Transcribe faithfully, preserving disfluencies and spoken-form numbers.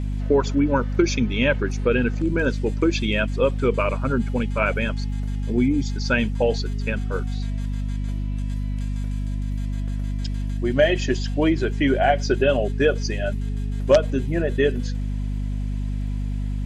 Of course, we weren't pushing the amperage, but in a few minutes we'll push the amps up to about one hundred twenty-five amps, and we use the same pulse at ten hertz. We managed to squeeze a few accidental dips in, but the unit didn't